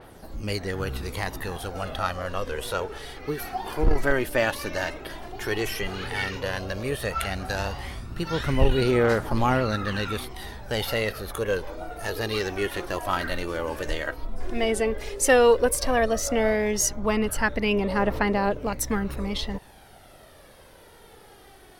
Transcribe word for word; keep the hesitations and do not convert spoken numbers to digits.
made their way to the Catskills at one time or another. So we grew very fast to that tradition and, and the music. And uh, people come over here from Ireland and they just they say it's as good as, as any of the music they'll find anywhere over there. Amazing. So let's tell our listeners when it's happening and how to find out lots more information.